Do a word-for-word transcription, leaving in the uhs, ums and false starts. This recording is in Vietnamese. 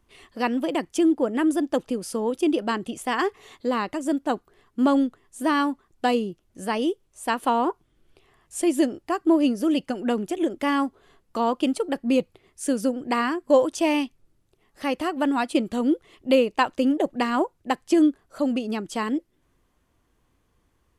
gắn với đặc trưng của năm dân tộc thiểu số trên địa bàn thị xã là các dân tộc Mông, Dao, Tày, Dáy, Xá Phó. Xây dựng các mô hình du lịch cộng đồng chất lượng cao, có kiến trúc đặc biệt, sử dụng đá, gỗ, tre. Khai thác văn hóa truyền thống để tạo tính độc đáo, đặc trưng, không bị nhàm chán.